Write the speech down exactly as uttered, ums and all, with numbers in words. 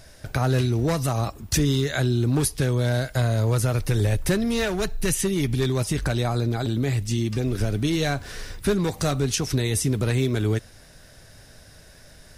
على الوضع في المستوى وزارة التنمية والتسريب للوثيقة اللي أعلن على المهدي بن غربية. في المقابل شفنا ياسين إبراهيم الوزير